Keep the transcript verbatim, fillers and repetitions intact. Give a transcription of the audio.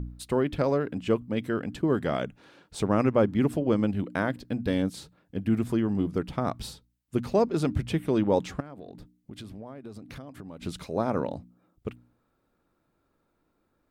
storyteller and joke maker and tour guide, surrounded by beautiful women who act and dance and dutifully remove their tops. The club isn't particularly well traveled, which is why it doesn't count for much as collateral. But